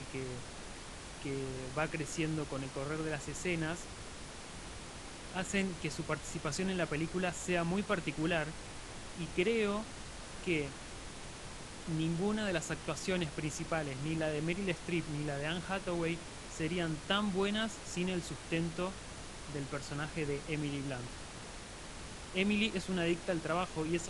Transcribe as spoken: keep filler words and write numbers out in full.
que, que va creciendo con el correr de las escenas, hacen que su participación en la película sea muy particular, y creo que ninguna de las actuaciones principales, ni la de Meryl Streep ni la de Anne Hathaway, serían tan buenas sin el sustento del personaje de Emily Blunt. Emily es una adicta al trabajo y es